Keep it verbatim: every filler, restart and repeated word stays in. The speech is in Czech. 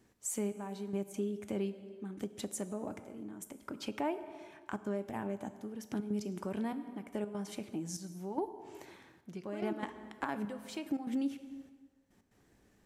si vážím věcí, které mám teď před sebou a které nás teďko čekají. A to je právě ta tour s panem Jiřím Kornem, na kterou vás všechny zvu. Děkujeme. Pojedeme a do všech možných